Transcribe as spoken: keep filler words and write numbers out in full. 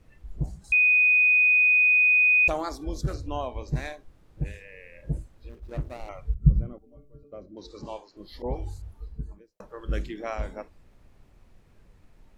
São as músicas novas, né? É, a gente já tá fazendo alguma coisa das músicas novas no show. A turma daqui já, já